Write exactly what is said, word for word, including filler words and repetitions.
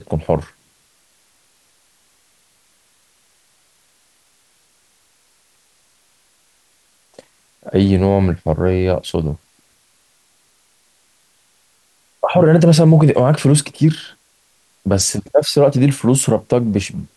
تكون حر. اي نوع من الحريه اقصده؟ حر ان انت مثلا ممكن يبقى معاك فلوس كتير، بس في نفس الوقت دي الفلوس ربطك بش